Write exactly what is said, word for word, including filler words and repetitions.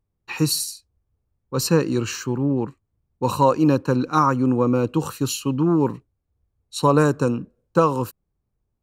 حس وسائر الشرور وخائنة الأعين وما تخفي الصدور، صلاة تغفر